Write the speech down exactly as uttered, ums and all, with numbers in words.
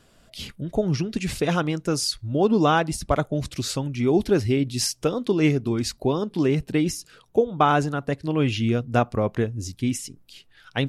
um conjunto de ferramentas modulares para a construção de outras redes, tanto Layer dois quanto Layer três, com base na tecnologia da própria Z K Sync. A